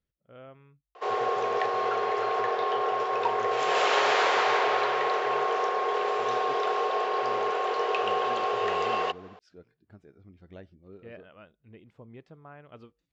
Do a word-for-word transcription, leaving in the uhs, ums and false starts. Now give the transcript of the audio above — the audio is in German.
Ähm, Du kannst ja jetzt erstmal nicht vergleichen. Weil, ja, also aber eine informierte Meinung, also